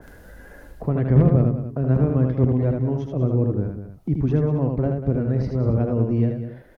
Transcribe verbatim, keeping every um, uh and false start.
Quan acabàvem, anàvem a remullar-nos a la gorga i pujàvem al prat per enèsima vegada al dia